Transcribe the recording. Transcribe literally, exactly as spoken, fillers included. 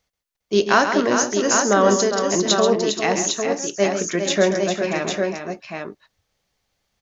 The alchemists dismounted and told the Asps they could return to the camp.